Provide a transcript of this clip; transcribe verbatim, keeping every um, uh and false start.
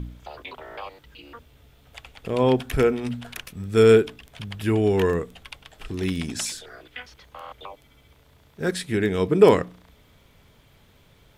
Open the door, please. Executing open door.